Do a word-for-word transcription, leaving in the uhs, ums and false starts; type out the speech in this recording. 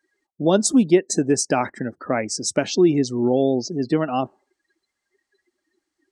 once we get to this doctrine of Christ, especially his roles, his different off,